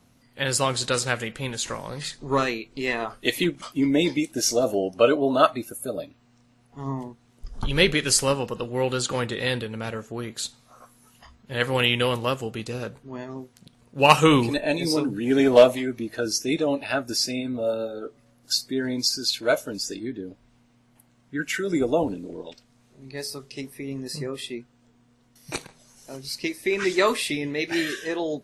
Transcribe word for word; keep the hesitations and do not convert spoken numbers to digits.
And as long as it doesn't have any penis drawings. Right, yeah. If you you may beat this level, but it will not be fulfilling. Oh. You may beat this level, but the world is going to end in a matter of weeks. And everyone you know and love will be dead. Well... Wahoo! Can anyone really love you because they don't have the same uh, experiences to reference that you do? You're truly alone in the world. I guess I'll keep feeding this Yoshi. I'll just keep feeding the Yoshi, and maybe it'll